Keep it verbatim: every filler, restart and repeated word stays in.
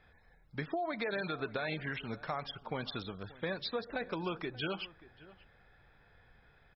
Before we get into the dangers and the consequences of offense, let's take a look at just